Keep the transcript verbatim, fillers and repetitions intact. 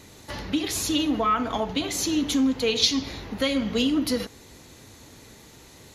B R C A one or B R C A two mutation, they will develop